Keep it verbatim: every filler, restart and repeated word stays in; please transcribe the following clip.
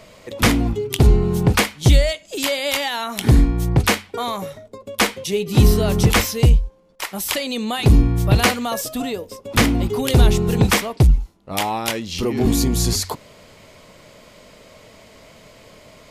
Yeah, yeah. Uh, J Deezer, Gypsy, na stejný mic, Paranormal Studios. Ej, kůny, máš první slot? Aj, probousím se sk...